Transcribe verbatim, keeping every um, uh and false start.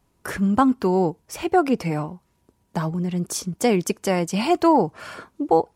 금방 또 새벽이 돼요. 나 오늘은 진짜 일찍 자야지 해도 뭐